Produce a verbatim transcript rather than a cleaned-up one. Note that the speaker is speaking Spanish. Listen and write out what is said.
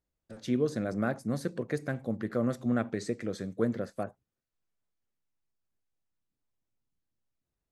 archivos en las Macs, no sé por qué es tan complicado, no es como una P C que los encuentras fácil.